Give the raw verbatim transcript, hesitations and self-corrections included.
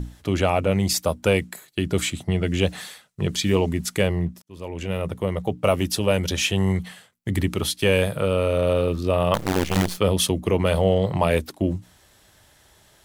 to žádaný statek, chtějí to všichni, takže mně přijde logické mít to založené na takovém jako pravicovém řešení, kdy prostě e, za uložení svého soukromého majetku